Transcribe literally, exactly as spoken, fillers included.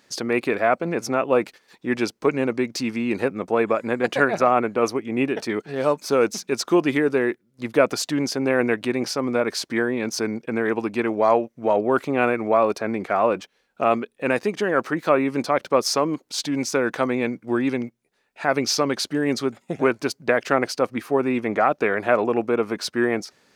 to make it happen. It's not like you're just putting in a big T V and hitting the play button and it turns on and does what you need it to. Yep. So it's it's cool to hear there you've got the students in there and they're getting some of that experience and, and they're able to get it while while working on it and while attending college. Um, and I think during our pre-call, you even talked about some students that are coming in were even having some experience with, with just Daktronics stuff before they even got there and had a little bit of experience